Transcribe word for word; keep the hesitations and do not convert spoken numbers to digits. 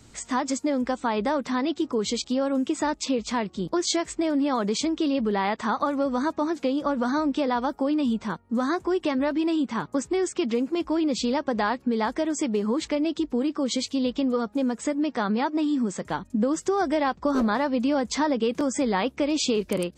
था जिसने उनका फायदा उठाने की कोशिश की और उनके साथ छेड़छाड़ की। उस शख्स ने उन्हें ऑडिशन के लिए बुलाया था और वो वहाँ पहुँच गई और वहाँ उनके अलावा कोई नहीं था। वहाँ कोई कैमरा भी नहीं था। उसने उसके ड्रिंक में कोई नशीला पदार्थ मिलाकर उसे बेहोश करने की पूरी कोशिश की, लेकिन वो अपने मकसद में कामयाब नहीं हो सका। दोस्तों, अगर आपको हमारा वीडियो अच्छा लगे तो उसे लाइक करे, शेयर करे।